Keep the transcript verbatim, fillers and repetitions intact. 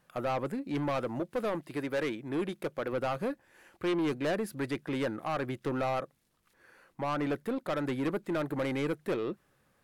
அதாவது இம்மாதம் முப்பதாம் தேதி வரை நீடிக்கப்படுவதாக பிரீமியர் கிளாடிஸ் பிரிஜெக்லியன் அறிவித்துள்ளார். மாநிலத்தில் கடந்த இருபத்தி நான்கு மணி நேரத்தில்